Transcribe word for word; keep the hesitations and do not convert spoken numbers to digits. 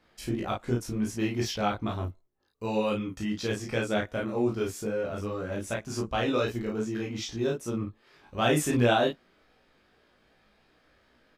für die Abkürzung des Weges stark machen. Und die Jessica sagt dann, oh, das, äh, also er sagt es so beiläufig, aber sie registriert so ein Weiß in der alten